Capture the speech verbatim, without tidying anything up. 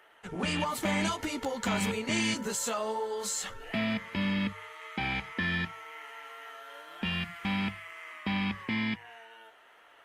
We won't spare no people cause we need the souls.